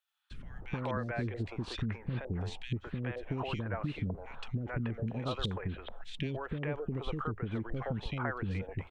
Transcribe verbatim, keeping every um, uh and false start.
As far back as the sixteenth century, the Spanish forces out here, not different from other places, were established for the purpose of repressing piracy.